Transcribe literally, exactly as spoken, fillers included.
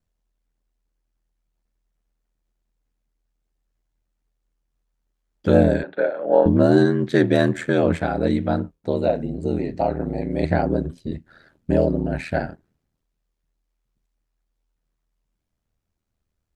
对对，我们这边 trail 啥的，一般都在林子里，倒是没没啥问题，没有那么晒。